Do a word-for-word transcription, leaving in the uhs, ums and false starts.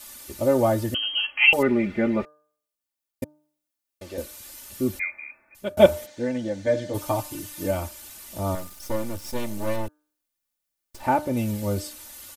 Otherwise, you're totally good looking. Get food. They're gonna get vegetable coffee. Yeah. Um, so in the same way, what's happening was